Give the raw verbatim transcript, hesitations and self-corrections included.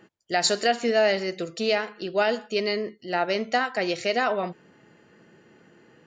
Las otras ciudades de Turquía igual tienen la venta callejera o ambulante.